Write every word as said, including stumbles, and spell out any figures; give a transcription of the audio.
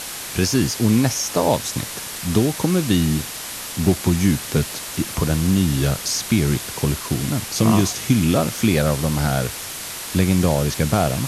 Precis, och nästa avsnitt, då kommer vi gå på djupet på den nya Spirit-kollektionen som ja. just hyllar flera av de här legendariska bärarna.